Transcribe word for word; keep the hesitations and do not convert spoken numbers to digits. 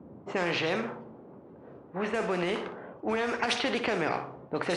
c'est un j'aime, vous abonner ou même acheter des caméras. Donc